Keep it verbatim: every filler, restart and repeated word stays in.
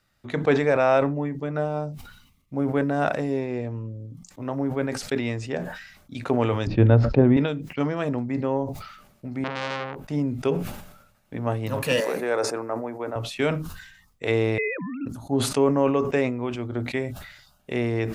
que puede llegar a dar muy buena, muy buena, eh, una muy buena experiencia. Y como lo mencionas, que el vino, yo me imagino un vino, un vino tinto, me imagino Ok. que puede llegar a ser una muy buena opción. Eh, Justo no lo tengo, yo creo que eh,